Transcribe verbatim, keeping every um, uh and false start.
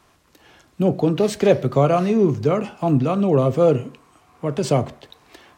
Noen av skrepekarene i Uvdal handla nordafor, ble det sagt.